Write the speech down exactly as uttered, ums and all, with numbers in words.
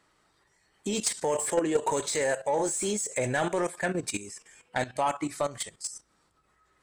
Each portfolio co-chair oversees a number of committees and party functions.